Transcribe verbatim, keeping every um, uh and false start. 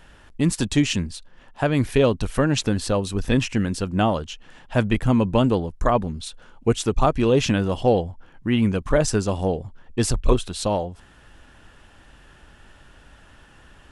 Institutions, having failed to furnish themselves with instruments of knowledge, have become a bundle of problems, which the population as a whole, reading the press as a whole, is supposed to solve.